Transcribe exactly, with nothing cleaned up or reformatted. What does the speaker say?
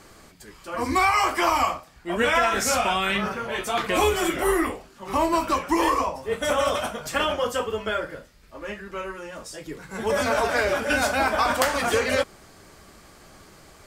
America! We ripped out his spine. Hey, talk home of the brutal! Home of the brutal! Yeah, tell, tell him what's up with America. I'm angry about everything else. Thank you. Well then, okay, I'm totally digging it.